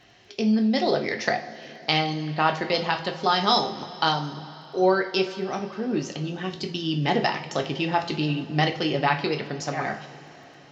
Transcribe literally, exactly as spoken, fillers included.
in the middle of your trip and God forbid have to fly home. Um, or if you're on a cruise and you have to be medevaced, like if you have to be medically evacuated from Yeah. somewhere,